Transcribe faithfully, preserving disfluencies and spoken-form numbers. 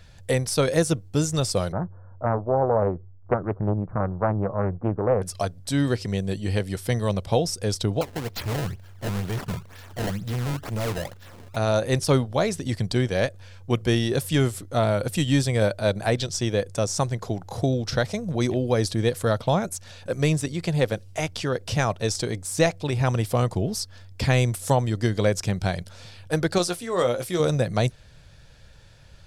And so as a business owner, uh, while I don't recommend you try and run your own Google ads, I do recommend that you have your finger on the pulse as to what the return on investment. And you need to know that. Uh, and so ways that you can do that would be if you've uh, if you're using a, an agency that does something called call tracking. We always do that for our clients. It means that you can have an accurate count as to exactly how many phone calls came from your Google Ads campaign. And because if you're a, if you're in that main